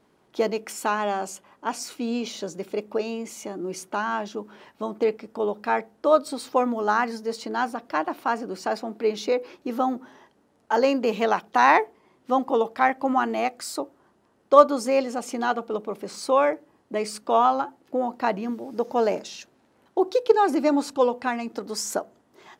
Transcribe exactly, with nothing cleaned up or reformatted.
que anexar as, as fichas de frequência no estágio, vão ter que colocar todos os formulários destinados a cada fase do estágio, vão preencher e vão, além de relatar, vão colocar como anexo, todos eles assinados pelo professor da escola com o carimbo do colégio. O que que nós devemos colocar na introdução?